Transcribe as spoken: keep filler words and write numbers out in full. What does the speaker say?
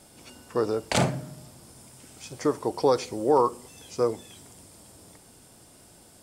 for the centrifugal clutch to work. So